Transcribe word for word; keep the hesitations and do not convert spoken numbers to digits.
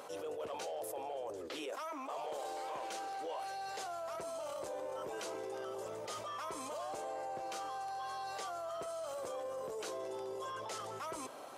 Even when I'm off, I'm on. Yeah, I'm, I'm on. Uh, what? I'm on. I'm on. I'm